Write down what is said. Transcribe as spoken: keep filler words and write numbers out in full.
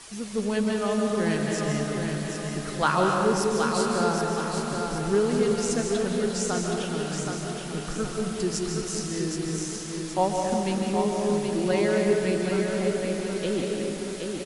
The women on the grandstand, the cloudless blue sky, the brilliant September sunshine, the purple distances, all coming, all coming, glare that made my head ache.